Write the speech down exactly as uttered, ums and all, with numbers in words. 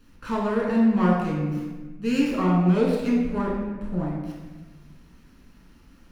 color, and markings. These are most important points.